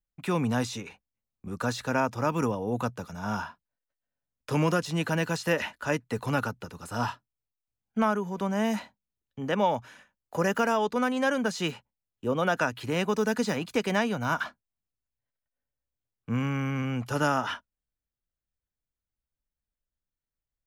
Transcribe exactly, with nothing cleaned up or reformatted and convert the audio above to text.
興味ないし、昔からトラブルは多かったかな。友達に金貸して帰ってこなかったとかさ。なるほどね。でもこれから大人になるんだし、世の中きれい事だけじゃ生きていけないよな。うーん、ただ